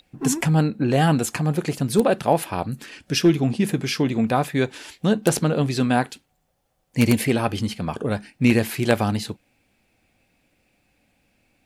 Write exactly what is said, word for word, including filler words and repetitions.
Das mhm. kann man lernen, das kann man wirklich dann so weit drauf haben. Beschuldigung hierfür, Beschuldigung dafür, ne, dass man irgendwie so merkt, nee, den Fehler habe ich nicht gemacht oder nee, der Fehler war nicht so.